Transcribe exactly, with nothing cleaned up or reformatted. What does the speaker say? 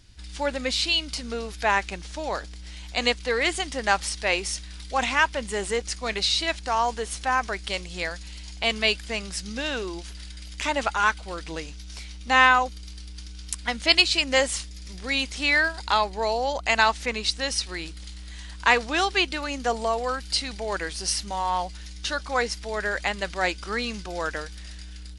for the machine to move back and forth. And if there isn't enough space, what happens is it's going to shift all this fabric in here and make things move kind of awkwardly. Now, I'm finishing this wreath here. I'll roll and I'll finish this wreath. I will be doing the lower two borders, the small turquoise border and the bright green border.